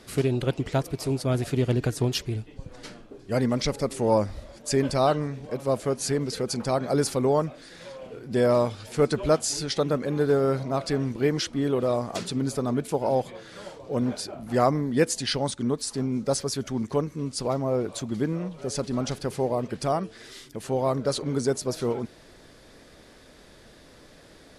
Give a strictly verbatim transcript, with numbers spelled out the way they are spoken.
für den dritten Platz bzw. für die Relegationsspiele? Ja, die Mannschaft hat vor zehn Tagen, etwa vierzehn bis vierzehn Tagen, alles verloren. Der vierte Platz stand am Ende de, nach dem Bremen-Spiel oder zumindest dann am Mittwoch auch. Und wir haben jetzt die Chance genutzt, den, das, was wir tun konnten, zweimal zu gewinnen. Das hat die Mannschaft hervorragend getan. Hervorragend das umgesetzt, was wir